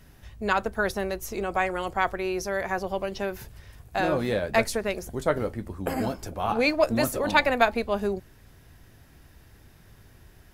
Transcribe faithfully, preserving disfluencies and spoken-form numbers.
Not the person that's, you know, buying rental properties or has a whole bunch of, of no, yeah, extra things. We're talking about people who want to buy. We, this, we're own. talking about people who